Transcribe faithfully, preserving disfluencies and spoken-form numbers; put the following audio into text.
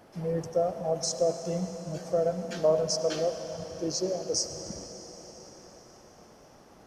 Meet the All-Star team: McFadden, Lawrence Culver, T J Anderson.